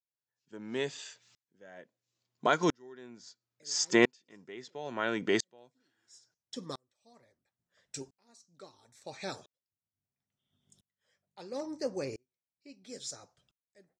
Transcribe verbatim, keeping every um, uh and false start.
the myth that Michael Jordan's stint in baseball, in minor league baseball, to Mount Horeb to ask God for help. Along the way, he gives up and